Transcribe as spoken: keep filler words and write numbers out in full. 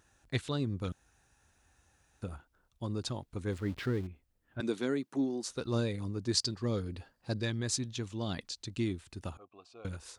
a flame burner on the top of every tree, and the very pools that lay on the distant road had their message of light to give to the hopeless earth.